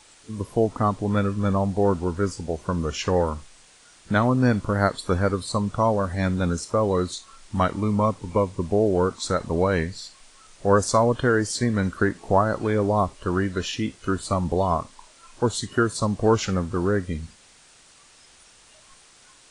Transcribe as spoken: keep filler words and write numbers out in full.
The full complement of men on board were visible from the shore. Now and then perhaps the head of some taller hand than his fellows might loom up above the bulwarks at the waist, or a solitary seaman creep quietly aloft to reeve a sheet through some block, or secure some portion of the rigging.